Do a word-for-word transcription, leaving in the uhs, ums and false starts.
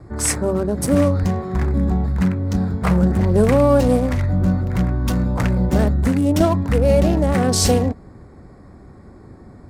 Solo tu, col calore, quel mattino che rinasce.